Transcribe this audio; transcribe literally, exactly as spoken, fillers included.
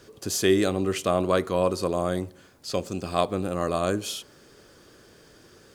to see and understand why God is allowing something to happen in our lives.